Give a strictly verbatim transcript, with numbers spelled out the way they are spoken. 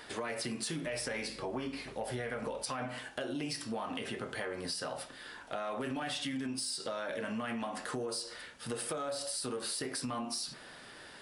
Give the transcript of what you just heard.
Writing two essays per week, or if you haven't got time, at least one if you're preparing yourself. Uh, with my students uh, in a nine month course, for the first sort of six months,